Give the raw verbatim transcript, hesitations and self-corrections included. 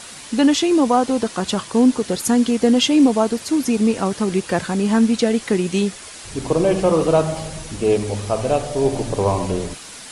د نشئی موادو د قاچاق کوونکو ترڅنګ د نشئی موادو څو زیرمې او تولید کارخانې هم ویجاړې کړي دي. د کورنیو چارو وزارت د مخدره توکو پر وړاندې